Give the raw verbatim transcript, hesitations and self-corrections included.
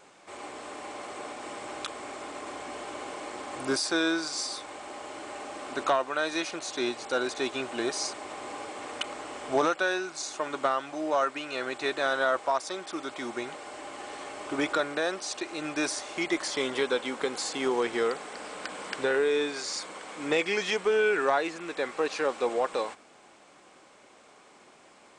This is the carbonization stage that is taking place. Volatiles from the bamboo are being emitted and are passing through the tubing to be condensed in this heat exchanger that you can see over here. There is negligible rise in the temperature of the water.